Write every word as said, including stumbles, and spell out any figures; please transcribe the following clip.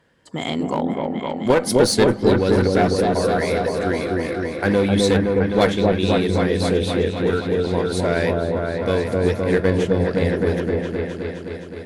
end goal. What specifically was it about the R A dream? I know you said watching me and my associate work alongside both with interventional and with